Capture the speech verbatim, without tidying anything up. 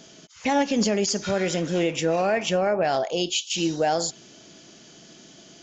Pelican's early supporters included George Orwell, H G Wells,